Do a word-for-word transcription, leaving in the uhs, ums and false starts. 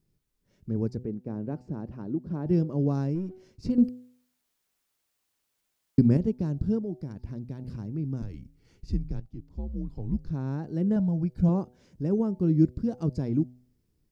ไม่ว่าจะเป็นการรักษาฐานลูกค้าเดิมเอาไว้เช่นหรือแม้แต่การเพิ่มโอกาสทางการขายใหม่ๆเช่นการเก็บข้อมูลของลูกค้าและนำมาวิเคราะห์และวางกลยุทธ์เพื่อเอาใจลูก